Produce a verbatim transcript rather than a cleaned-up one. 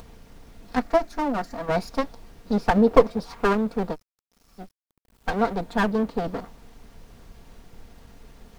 After Cho was arrested, he submitted his phone to the but not the charging cable.